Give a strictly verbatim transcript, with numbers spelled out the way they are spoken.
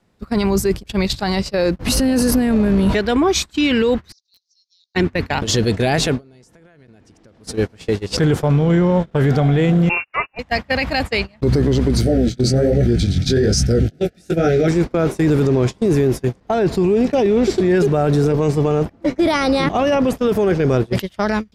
słuchania muzyki, przemieszczania się. Pisania ze znajomymi. Wiadomości lub em pe ka. Żeby grać albo na Instagramie, na TikToku sobie posiedzieć. Telefonuję, powiadomienia. I tak rekreacyjnie. Do tego, żeby dzwonić do znajomych, wiedzieć, gdzie jestem. Do wpisywania godzin pracy i do wiadomości, nic więcej. Ale córka już jest bardziej zaawansowana. Grania. Ale ja bez telefonu jak najbardziej. Wieczorem.